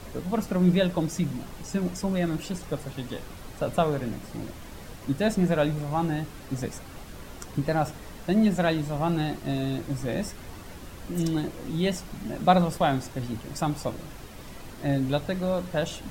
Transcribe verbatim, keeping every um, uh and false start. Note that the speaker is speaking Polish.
To po prostu robi wielką sigmę. Sumujemy wszystko, co się dzieje. Ca cały rynek sumuje. I to jest niezrealizowany zysk. I teraz ten niezrealizowany y, zysk y, jest bardzo słabym wskaźnikiem sam w sobie. Y, dlatego też